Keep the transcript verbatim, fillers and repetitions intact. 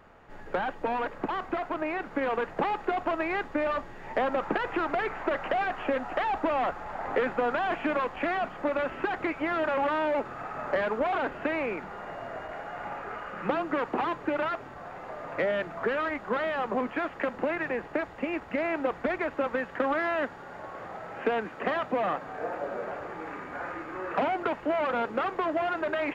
Fastball, it's popped up in the infield. It's popped up in the infield, and the pitcher makes the catch, and Tampa is the national champs for the second year in a row. And what a scene. Munger popped it up, and Gary Graham, who just completed his fifteenth game, the biggest of his career, sends Tampa home to Florida, number one in the nation.